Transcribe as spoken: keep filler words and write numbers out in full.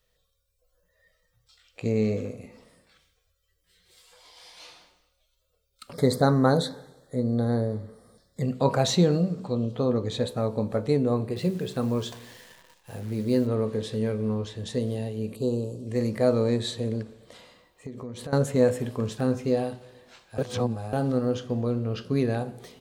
que, que están más en, en ocasión con todo lo que se ha estado compartiendo, aunque siempre estamos viviendo lo que el Señor nos enseña, y qué delicado es el circunstancia a circunstancia, asombrándonos como Él nos cuida